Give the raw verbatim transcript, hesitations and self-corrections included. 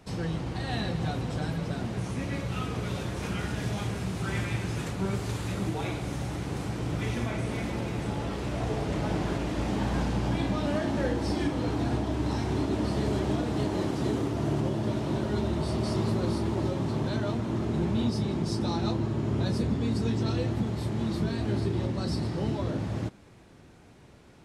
And down to Chinatown. Pacific Aqua Center Quadrant ceramics approach in white. Commissioned by Samuel. We want to earn there too. Black Eagles, see what we want to get there too. Both of the early sixties West Superload Camaro in the Miesian style. As it means they try to influence Mies van der Zee and less is more.